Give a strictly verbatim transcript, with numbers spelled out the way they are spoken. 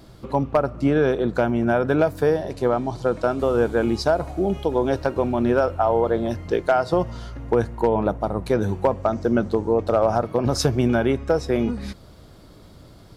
Compartir el caminar de la fe que vamos tratando de realizar junto con esta comunidad, ahora en este caso, pues con la parroquia de Jucuapa. Antes me tocó trabajar con los seminaristas en...